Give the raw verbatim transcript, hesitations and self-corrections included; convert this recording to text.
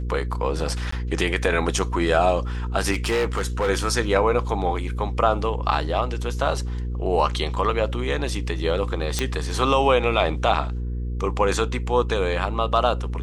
tipo de cosas, que tienen que tener mucho cuidado. Así que pues por eso sería bueno como ir comprando allá donde tú estás, o aquí en Colombia tú vienes y te llevas lo que necesites. Eso es lo bueno, la ventaja, pero por eso tipo te lo dejan más barato, porque